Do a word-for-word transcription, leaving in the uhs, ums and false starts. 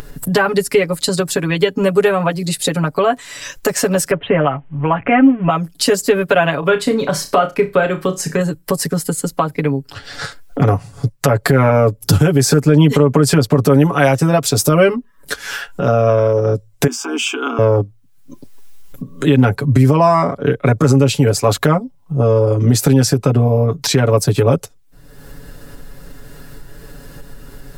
dám vždycky jako včas dopředu vědět, nebude vám vadit, když přijedu na kole, tak jsem dneska přijela vlakem, mám čerstvě vyprané oblečení a zpátky pojedu po, cykli, po cyklostezce zpátky domů. Ano, tak to je vysvětlení pro policii ve sportovním a já tě teda představím. Ty seš jednak bývalá reprezentační veslařka, mistryně světa do dvacet tři let.